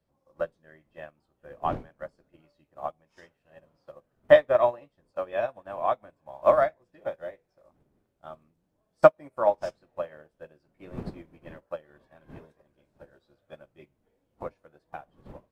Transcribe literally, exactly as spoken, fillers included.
legendary gems with the augment recipe, so you can augment your ancient items. So, hey, I've got all ancients. So yeah, well now augment them all. All right, let's do it, right? So, um, something for all types of players that is appealing to beginner players and appealing to in-game players has been a big push for this patch as well.